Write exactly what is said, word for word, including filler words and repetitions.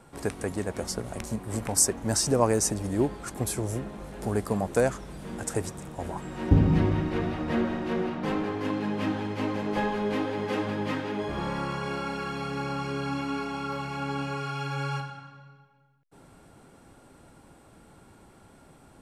peut-être taguer la personne à qui vous pensez. Merci d'avoir regardé cette vidéo. Je compte sur vous pour les commentaires. À très vite. Au revoir.